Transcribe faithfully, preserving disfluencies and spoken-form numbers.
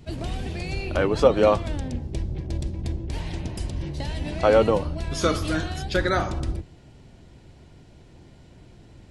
Hey, what's up, y'all? How y'all doing? What's up, man? Check it out.